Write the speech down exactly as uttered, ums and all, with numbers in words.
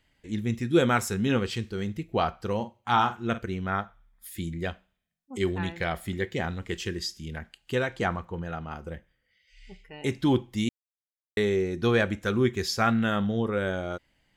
Il ventidue marzo del millenovecentoventiquattro ha la prima figlia, okay. e unica figlia che hanno, che è Celestina, che la chiama come la madre. Okay. E tutti, eh, dove abita lui, che San Moore